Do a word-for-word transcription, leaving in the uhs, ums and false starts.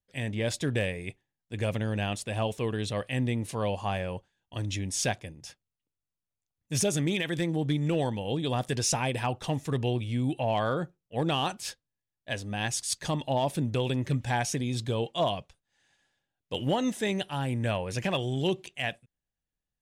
And yesterday, the governor announced the health orders are ending for Ohio on June second. This doesn't mean everything will be normal. You'll have to decide how comfortable you are or not as masks come off and building capacities go up. But one thing I know as I kind of look at